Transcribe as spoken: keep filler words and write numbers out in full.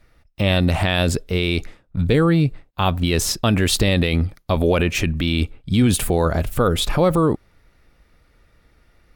and has a very obvious understanding of what it should be used for at first. However,